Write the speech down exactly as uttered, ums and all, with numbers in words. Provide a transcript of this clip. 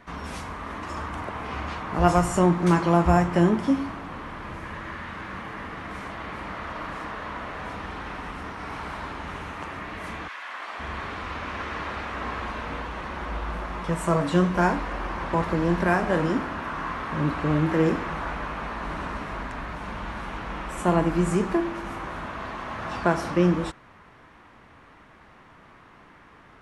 A lavação com máquina lavar tanque. Aqui é a sala de jantar, porta de entrada ali, onde eu entrei. Sala de visita, espaço bem gostoso.